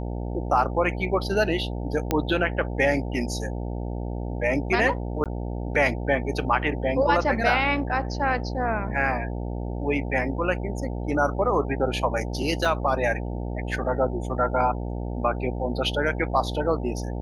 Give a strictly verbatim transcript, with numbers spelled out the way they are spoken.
তারপরে কি করছে জানিস, যে ওর জন্য একটা ব্যাংক কিনছে। ব্যাংক কিনে ব্যাংক ব্যাংক এই যে মাটির ব্যাংক গুলো থাকে না, ব্যাংক, আচ্ছা আচ্ছা, হ্যাঁ ওই ব্যাংক গুলা কিনছে। কেনার পরে ওর ভিতরে সবাই যে যা পারে আর কি, একশো টাকা দুশো টাকা বা কেউ পঞ্চাশ টাকা কেউ পাঁচ টাকাও দিয়েছে।